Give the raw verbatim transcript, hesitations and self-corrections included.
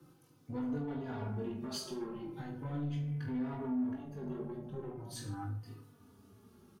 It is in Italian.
Guardavo gli alberi, i pastori, ai quali creavo una vita di avventure emozionanti.